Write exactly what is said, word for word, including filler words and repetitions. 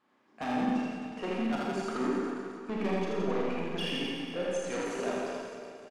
and, taking up the screw, began to awaken the sheep that still slept.